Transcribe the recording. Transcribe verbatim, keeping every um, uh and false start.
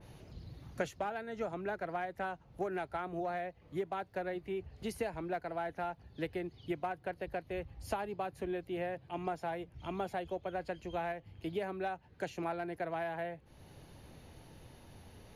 कशपाला ने जो हमला करवाया था वो नाकाम हुआ है, ये बात कर रही थी जिससे हमला करवाया था। लेकिन ये बात करते करते सारी बात सुन लेती है अम्मा साई। अम्मा साई को पता चल चुका है कि ये हमला कशपाला ने करवाया है।